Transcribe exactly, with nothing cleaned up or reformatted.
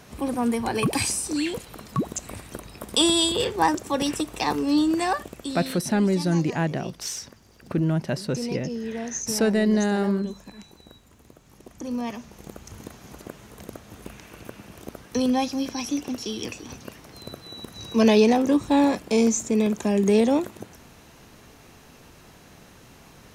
¿Por dónde va Letashi? Eh, van por ese camino. But for some reason, the adults could not associate. So then, um, primero, y no es muy fácil conseguirlo. Bueno, ahí en la bruja, este, en el caldero,